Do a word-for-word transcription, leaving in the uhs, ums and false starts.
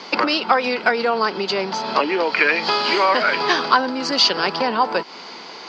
Like me, or you, or you don't like me, James? Are you okay? You all right? I'm a musician. I can't help it.